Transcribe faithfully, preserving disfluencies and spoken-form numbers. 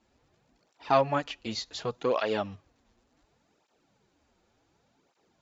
How much is Soto Ayam?